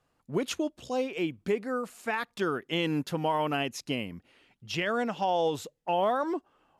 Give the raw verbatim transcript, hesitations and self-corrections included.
Which will play a bigger factor in tomorrow night's game? Jaren Hall's arm